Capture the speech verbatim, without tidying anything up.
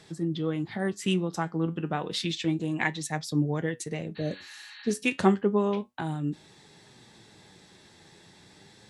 enjoying her tea. We'll talk a little bit about what she's drinking. I just have some water today, but just get comfortable. Um,